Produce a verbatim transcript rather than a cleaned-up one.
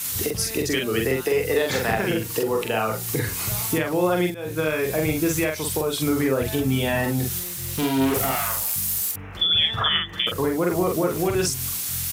It's it's a good movie. They, they it ends up happy. They work it out. Yeah. Well, I mean, the, the I mean, this is the actual spoilers for the movie. Like in the end. Uh, wait. What what what what is?